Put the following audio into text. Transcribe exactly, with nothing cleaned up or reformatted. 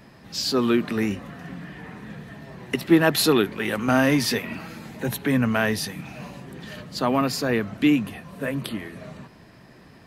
Absolutely. It's been absolutely amazing. That's been amazing. So I want to say a big thank you